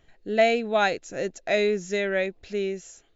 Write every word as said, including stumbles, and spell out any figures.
Lay white at oh zero, please.